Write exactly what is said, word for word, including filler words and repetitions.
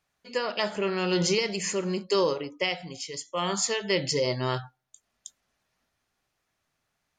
La cronologia di fornitori, tecnici e sponsor del Genoa.